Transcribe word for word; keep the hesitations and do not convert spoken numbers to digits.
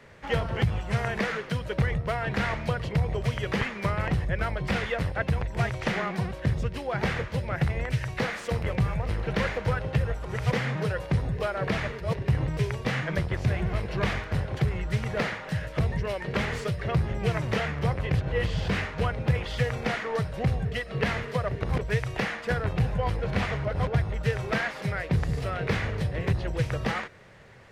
You're behind, heard it through the grapevine. How much longer will you be mine? And I'ma tell you, I don't like drama. So do I have to put my hand cuffs on your mama? Cause what the butt did it for you with her crew, but I'd rather help you boo and make you say humdrum, tweezy dum, humdrum, don't succumb when I'm done bucket-ish. One nation under a groove, get down for the fun of it. Tear the roof off this motherfucker like we did last night, son, and hit you with the pop.